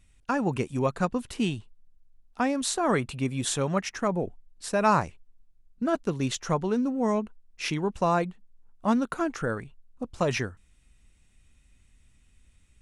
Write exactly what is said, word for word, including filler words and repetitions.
I will get you a cup of tea." "I am sorry to give you so much trouble," said I. "Not the least trouble in the world," she replied. "On the contrary, a pleasure."